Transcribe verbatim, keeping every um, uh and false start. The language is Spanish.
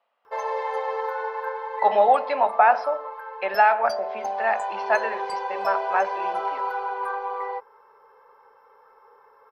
Como último paso, el agua se filtra y sale del sistema más limpio.